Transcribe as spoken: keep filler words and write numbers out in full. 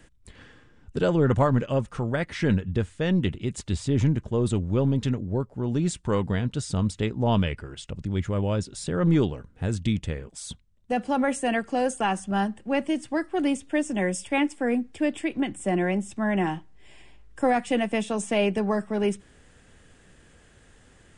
The Delaware Department of Correction defended its decision to close a Wilmington work release program to some state lawmakers. W H Y Y's Sarah Mueller has details. The Plummer Center closed last month, with its work release prisoners transferring to a treatment center in Smyrna. Correction officials say the work release